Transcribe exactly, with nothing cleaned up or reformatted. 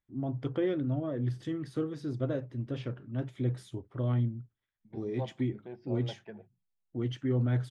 منطقيا ان هو الستريمينج سيرفيسز بدأت تنتشر، نتفليكس وبرايم واتش بالظبط، بي كنت لسه اقول لك واتش كده. واتش بي او ماكس